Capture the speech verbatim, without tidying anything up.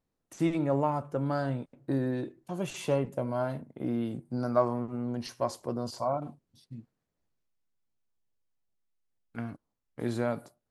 Tinha lá também, eh, estava cheio também e não dava muito espaço para dançar. Sim. É, exato.